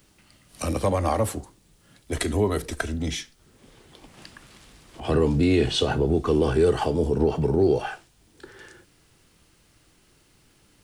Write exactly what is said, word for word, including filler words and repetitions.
انا طبعا اعرفه، لكن هو ما يفتكرنيش. محرم بيه صاحب ابوك الله يرحمه الروح بالروح.